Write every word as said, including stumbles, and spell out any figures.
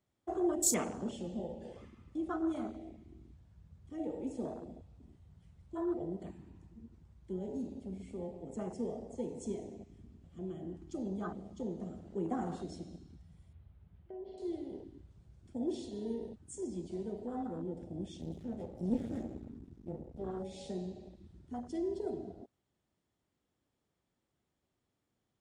他跟我讲的时候，一方面他有一种光荣感、得意，就是说我在做这一件还蛮重要、重大、伟大的事情。但是同时自己觉得光荣的同时，他的遗憾有多深？他真正